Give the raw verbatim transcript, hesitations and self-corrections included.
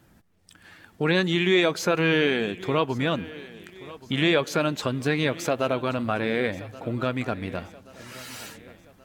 우리는 인류의 역사를 돌아보면 인류의 역사는 전쟁의 역사다라고 하는 말에 공감이 갑니다.